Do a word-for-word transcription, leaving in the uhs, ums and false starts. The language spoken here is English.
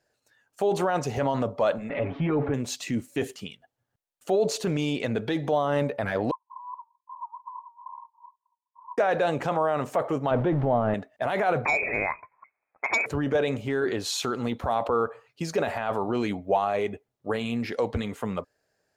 Folds around to him on the button, and he opens to fifteen. Folds to me in the big blind, and I look. Guy done come around and fucked with my big blind, and I got a three betting here is certainly proper. He's going to have a really wide range opening from the